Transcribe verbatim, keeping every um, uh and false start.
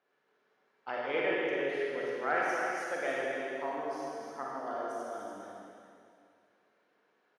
I ate a dish with rice, spaghetti, hummus, and caramelized onion.